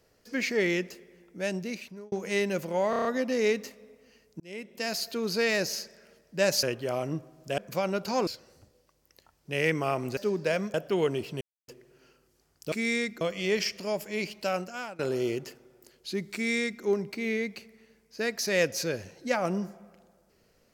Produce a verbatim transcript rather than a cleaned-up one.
Bescheid, wenn dich nur eine Frage geht, nicht, dass du siehst, das ist Jan, das war nicht toll. Nee, Mom, du dem, das tue ich nicht. Da kiek und ich drauf ich dann Adelheid. Sie kiek und kiek, sechs Sätze, Jan,